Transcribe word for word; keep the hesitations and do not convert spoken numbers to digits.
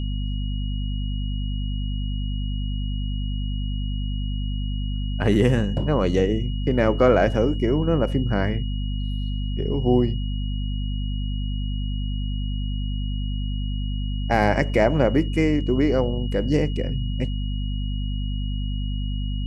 À vậy à, nếu mà vậy khi nào coi lại thử, kiểu nó là phim hài, kiểu vui. À ác cảm là biết, cái tôi biết ông cảm giác ác cảm.